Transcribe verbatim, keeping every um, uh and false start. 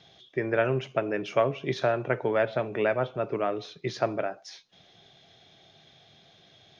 Tindran uns pendents suaus i seran recoberts amb gleves naturals i sembrats.